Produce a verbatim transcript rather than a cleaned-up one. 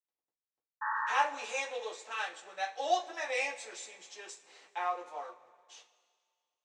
How do we handle those times when that ultimate answer seems just out of our reach?